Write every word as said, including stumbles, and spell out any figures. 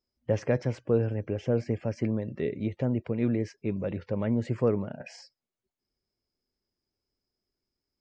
Las cachas pueden reemplazarse fácilmente y están disponibles en varios tamaños y formas.